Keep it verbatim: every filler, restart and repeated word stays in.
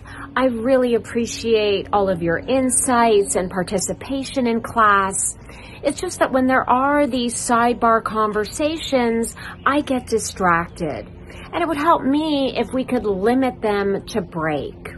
I really appreciate all of your insights and participation in class. It's just that when there are these sidebar conversations, I get distracted. And it would help me if we could limit them to break.